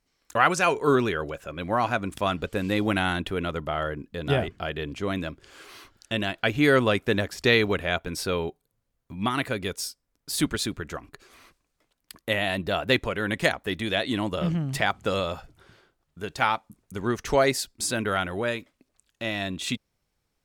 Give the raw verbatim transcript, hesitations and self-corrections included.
or I was out earlier with them, and we're all having fun, but then they went on to another bar, and, and yeah. I, I didn't join them. And I, I hear, like, the next day what happened. So Monica gets super, super drunk, and uh, they put her in a cab. They do that, you know, the mm-hmm. tap the the top, the roof twice, send her on her way, and she